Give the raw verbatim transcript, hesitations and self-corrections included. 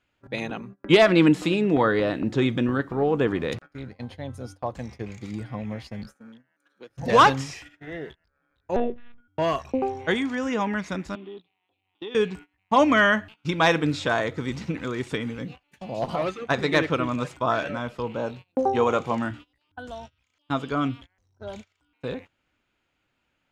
ban him. You haven't even seen War yet until you've been Rickrolled every day. Dude, Entrance is talking to the Homer Simpson. With what? Shit. Oh, fuck. Are you really Homer Simpson, dude? Dude, Homer. He might have been shy because he didn't really say anything. Oh, I, was I think I put him on the spot and I feel bad. Yo, what up, Homer? Hello. How's it going? Good. Sick?